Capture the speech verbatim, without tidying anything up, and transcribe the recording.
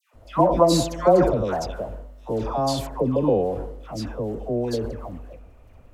Not one spoken letter will pass from the law until all is accomplished.